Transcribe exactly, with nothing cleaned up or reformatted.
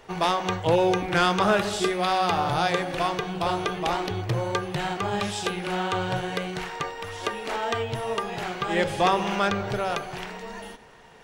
bam Om Namah Shivaya, bam bam bam Om Namah Shivaya, Shivaya Om Namah Shivaya. ये बम मंत्र